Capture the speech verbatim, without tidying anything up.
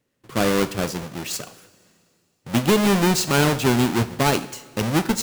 prioritizing yourself. Begin your new smile journey with Byte, and you could